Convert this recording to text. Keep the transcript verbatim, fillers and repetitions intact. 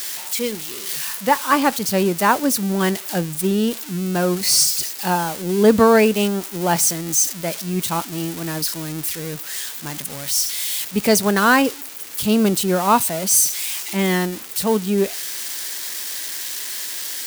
to you. That I have to tell you, that was one of the most uh, liberating lessons that you taught me when I was going through my divorce. Because when I came into your office and told you